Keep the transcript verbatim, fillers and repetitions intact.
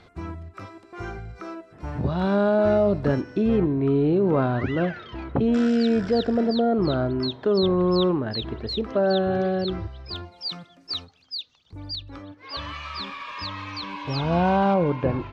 Wow, dan ini warna hijau teman-teman, mantul. Mari kita simpan. Wow, dan